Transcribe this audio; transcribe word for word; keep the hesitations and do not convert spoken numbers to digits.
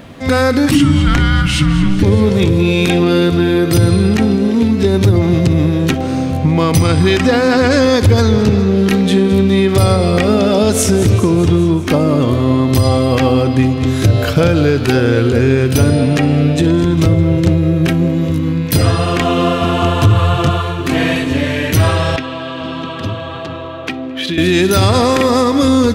मम हृदय गंज निवास कुरु कामादि खलदल गंजनम। श्री राम